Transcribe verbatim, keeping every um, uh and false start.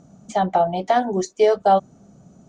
Txanpa honetan guztiok gaude.